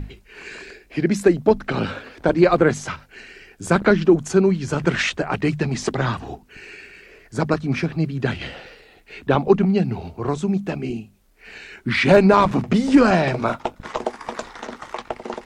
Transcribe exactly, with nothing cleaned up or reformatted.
Kdybyste ji potkal, tady je adresa. Za každou cenu ji zadržte a dejte mi zprávu. Zaplatím všechny výdaje. Dám odměnu, rozumíte mi? Žena v bílém!